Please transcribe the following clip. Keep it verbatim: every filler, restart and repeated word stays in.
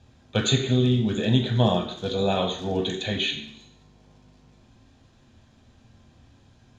particularly with any command that allows raw dictation.